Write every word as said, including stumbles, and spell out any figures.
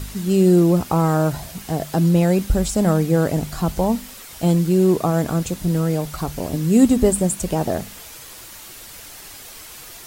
you are a, a married person or you're in a couple and you are an entrepreneurial couple and you do business together,